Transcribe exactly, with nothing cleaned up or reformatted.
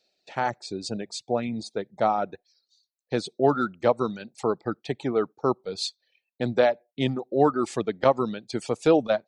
taxes and explains that God has ordered government for a particular purpose, and that in order for the government to fulfill that